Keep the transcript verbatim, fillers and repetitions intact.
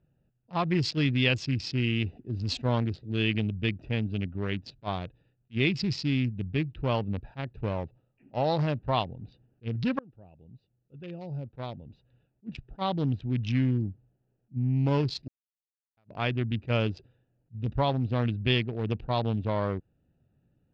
Obviously, the S E C is the strongest league, and the Big Ten's in a great spot. The A C C, the Big twelve, and the Pac twelve all have problems. They have different problems, but they all have problems. Which problems would you most have, either because the problems aren't as big or the problems are